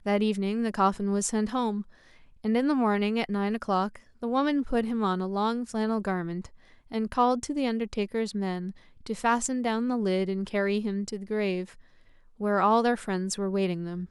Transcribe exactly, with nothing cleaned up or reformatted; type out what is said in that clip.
That evening the coffin was sent home, and in the morning at nine o'clock the woman put him on a long flannel garment, and called to the undertaker's men to fasten down the lid and carry him to the grave, where all their friends were waiting them.